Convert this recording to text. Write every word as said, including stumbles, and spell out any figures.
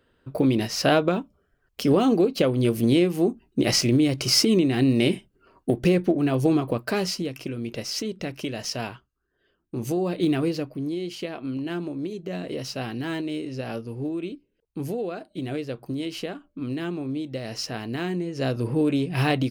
kumi na saba. Kiwango cha unyevunyevu ni asilimia tisini na nne. Upepo unavuma kwa kasi ya kilomita sita kila saa. Mvua inaweza kunyesha mnamo mida ya saa nane za adhuhuri. Mvua inaweza kunyesha mnamo mida ya saa nane za adhuhuri hadi